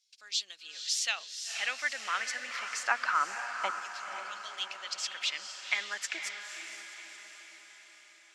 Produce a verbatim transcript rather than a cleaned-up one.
version of you. So head over to mommy tell me fix dot com and you can click on the link in the description and let's get started.